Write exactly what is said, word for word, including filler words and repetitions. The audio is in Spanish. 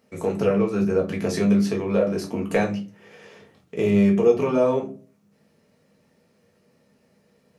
encontrarlos desde la aplicación del celular de Skullcandy. Eh, por otro lado,